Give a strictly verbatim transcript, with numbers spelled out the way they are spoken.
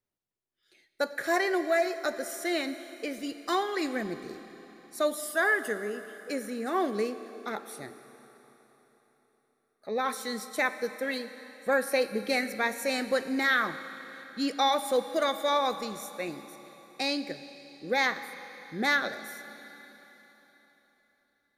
The cutting away of the sin is the only remedy, so surgery is the only option. Colossians chapter three, verse eight begins by saying, "But now ye also put off all these things, anger, wrath, malice,